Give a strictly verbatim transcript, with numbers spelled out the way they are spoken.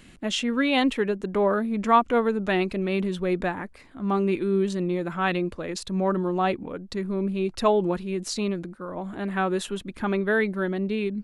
As she re-entered at the door, he dropped over the bank and made his way back, among the ooze and near the hiding place, to Mortimer Lightwood, to whom he told what he had seen of the girl, and how this was becoming very grim indeed.